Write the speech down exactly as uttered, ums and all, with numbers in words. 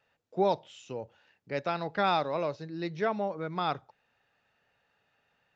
Quozzo, Gaetano Caro. Allora, se leggiamo eh, Marco.